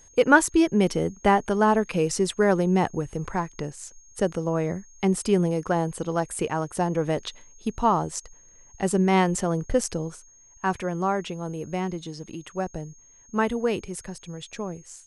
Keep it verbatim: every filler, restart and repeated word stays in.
"It must be admitted that the latter case is rarely met with in practice," said the lawyer, and stealing a glance at Alexey Alexandrovitch, he paused, as a man selling pistols, after enlarging on the advantages of each weapon, might await his customer's choice.